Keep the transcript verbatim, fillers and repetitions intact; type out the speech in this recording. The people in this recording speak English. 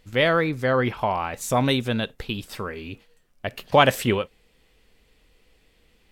very, very high. Some even at P three. Uh, quite a few at